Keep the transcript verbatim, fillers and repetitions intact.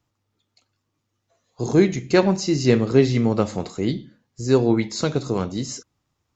Rue du quarante-sixième Régiment d'Infanterie, zéro huit, cent quatre-vingt-dix